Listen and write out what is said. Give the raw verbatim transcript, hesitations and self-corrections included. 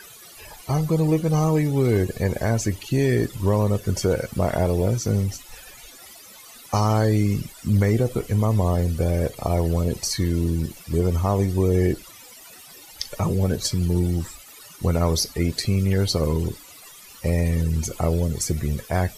I'm going to live in Hollywood. And as a kid, growing up into my adolescence, I made up in my mind that I wanted to live in Hollywood. I wanted to move when I was eighteen years old, and I wanted to be an actor.